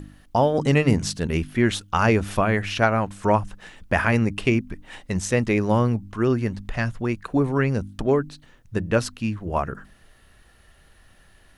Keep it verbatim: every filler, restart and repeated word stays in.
All in an instant a fierce eye of fire shot out froth behind the cape and sent a long, brilliant pathway quivering athwart the dusky water.